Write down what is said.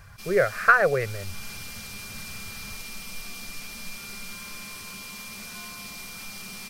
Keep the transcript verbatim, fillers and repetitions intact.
We are highwaymen.